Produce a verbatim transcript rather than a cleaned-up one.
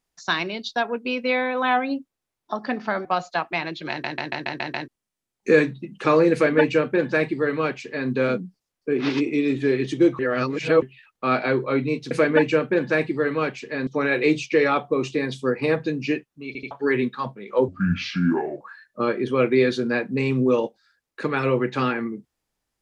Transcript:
signage that would be there, Larry? I'll confirm bus stop management. And, and, and, and, and. Uh, Colleen, if I may jump in, thank you very much. And uh, it, it is a, it's a good career on the show. Uh, I, I need to, if I may jump in, thank you very much. And point out H J OPCO stands for Hampton Jitney Operating Company, O P C O uh, is what it is. And that name will come out over time.